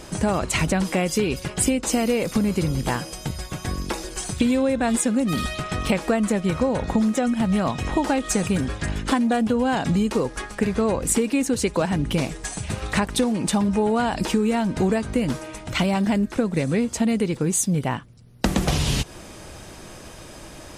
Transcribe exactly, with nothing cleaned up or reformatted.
더 자정까지 세 차례 보내드립니다. 비오의 방송은 객관적이고 공정하며 포괄적인 한반도와 미국 그리고 세계 소식과 함께 각종 정보와 교양, 오락 등 다양한 프로그램을 전해드리고 있습니다.